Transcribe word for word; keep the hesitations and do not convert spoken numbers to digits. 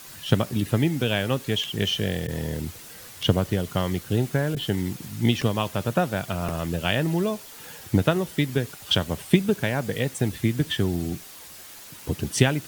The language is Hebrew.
לפעמים ברעיונות יש, יש, שמעתי על כמה מקרים כאלה, שמישהו אמר תתה, והמראיין מולו נתן לו פידבק. עכשיו, הפידבק היה בעצם פידבק שהוא פוטנציאלית